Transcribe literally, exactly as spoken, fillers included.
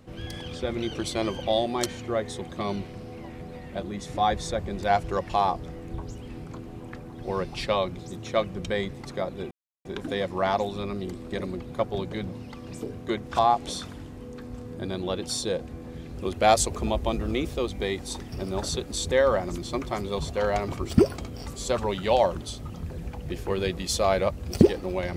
seventy percent of all my strikes will come at least five seconds after a pop or a chug. You chug the bait, it's got the, if they have rattles in them, you get them a couple of good, good pops and then let it sit. Those bass will come up underneath those baits and they'll sit and stare at them, and sometimes they'll stare at them for several yards before they decide, oh, it's getting away.